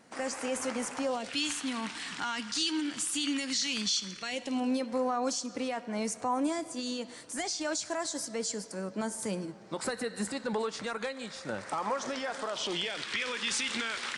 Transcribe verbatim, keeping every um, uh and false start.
Кажется, я сегодня спела песню «Гимн сильных женщин», поэтому мне было очень приятно ее исполнять. И, знаешь, я очень хорошо себя чувствую вот на сцене. Ну, кстати, это действительно было очень органично. А можно я спрошу? Ян, пела действительно...